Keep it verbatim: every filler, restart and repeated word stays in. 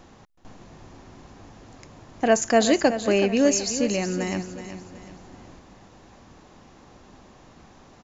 Расскажи, как появилась вселенная.